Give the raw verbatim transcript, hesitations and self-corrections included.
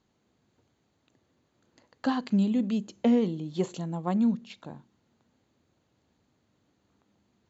как не любить elli если она вонючка